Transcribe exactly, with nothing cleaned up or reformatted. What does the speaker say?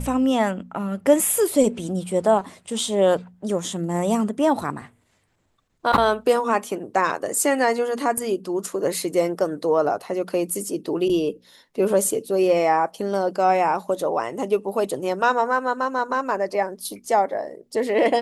方面，呃，跟四岁比，你觉得就是有什么样的变化吗？嗯，变化挺大的。现在就是他自己独处的时间更多了，他就可以自己独立，比如说写作业呀、拼乐高呀，或者玩，他就不会整天妈妈妈妈妈妈妈妈的这样去叫着，就是